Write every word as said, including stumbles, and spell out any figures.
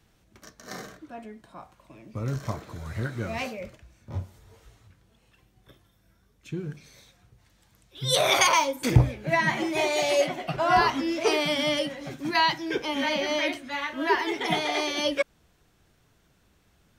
Buttered popcorn. Buttered popcorn. Here it goes. Right here. Chew it. Yes! Rotten egg! Rotten egg! Rotten egg! Rotten egg!